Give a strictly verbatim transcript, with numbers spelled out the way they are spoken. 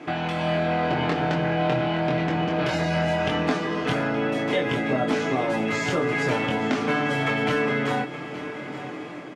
Everybody belongs sometimes.